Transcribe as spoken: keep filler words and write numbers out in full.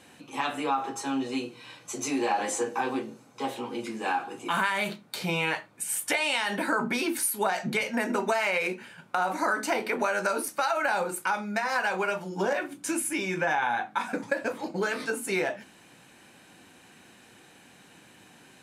Have the opportunity to do that. I said, I would definitely do that with you. I can't stand her beef sweat getting in the way of her taking one of those photos. I'm mad. I would have lived to see that. I would have lived to see it.